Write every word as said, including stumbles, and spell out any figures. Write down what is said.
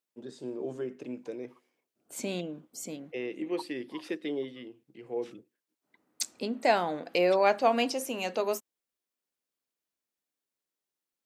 Assim, over trinta, né? Sim, sim. É, e você, o que, que você tem aí de, de hobby? Então, eu atualmente, assim, eu tô gostando